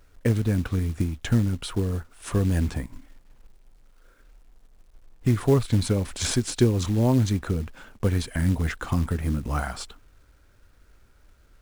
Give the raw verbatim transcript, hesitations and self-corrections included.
Evidently the turnips were fermenting. He forced himself to sit still as long as he could, but his anguish conquered him at last.